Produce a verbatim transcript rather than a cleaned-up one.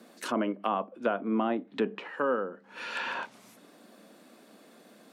coming up that might deter